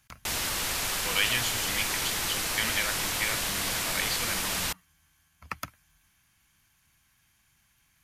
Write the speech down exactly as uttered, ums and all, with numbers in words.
Por ello, en sus inicios, Asunción era conocida como el paraíso de Mahoma.